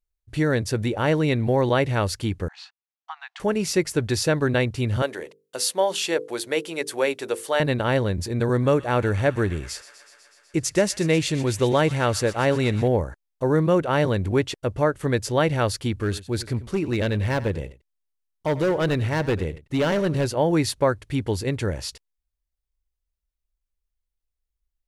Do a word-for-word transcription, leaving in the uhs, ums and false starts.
appearance of the Eilean Mor lighthouse keepers. On the twenty-sixth of December nineteen hundred, a small ship was making its way to the Flannan Islands in the remote Outer Hebrides. Its destination was the lighthouse at Eilean Mor, a remote island which, apart from its lighthouse keepers, was completely uninhabited. Although uninhabited, the island has always sparked people's interest.